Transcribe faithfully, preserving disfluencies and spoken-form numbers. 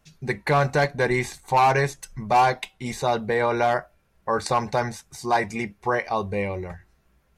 The contact that is farthest back is alveolar or sometimes slightly pre-alveolar.